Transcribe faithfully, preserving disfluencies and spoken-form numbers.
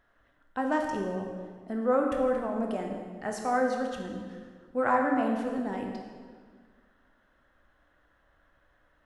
I left Ewell and rode toward home again, as far as Richmond, where I remained for the night.